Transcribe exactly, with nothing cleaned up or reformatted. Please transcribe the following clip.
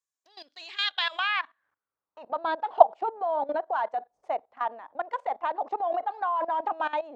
อืมตีห้าแปลว่าอีกประมาณตั้งหกชั่วโมงนะกว่าจะเสร็จทันอ่ะมันก็เสร็จทันหกชั่วโมงไม่ต้องนอนนอนทำไม